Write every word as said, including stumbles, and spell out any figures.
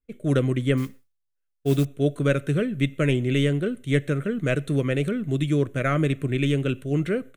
கூட முடியும். பொது போக்குவரத்துகள், விற்பனை நிலையங்கள், தியேட்டர்கள், மருத்துவமனைகள், முதியோர் பராமரிப்பு நிலையங்கள் போன்ற